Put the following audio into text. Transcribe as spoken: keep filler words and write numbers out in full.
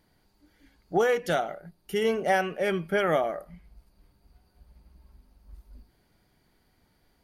Waiter, king and emperor.